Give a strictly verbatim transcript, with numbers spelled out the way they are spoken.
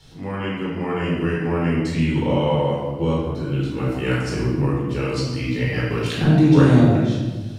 Good morning, good morning, great morning to you all. Welcome to News of My Fiance with Morgan Jones and D J Ambush. I'm D J Ambush.